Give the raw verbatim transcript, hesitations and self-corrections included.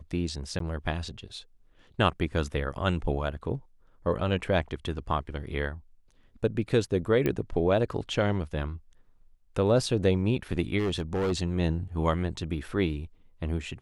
these and similar passages, not because they are unpoetical or unattractive to the popular ear, but because the greater the poetical charm of them, the lesser they meet for the ears of boys and men who are meant to be free and who should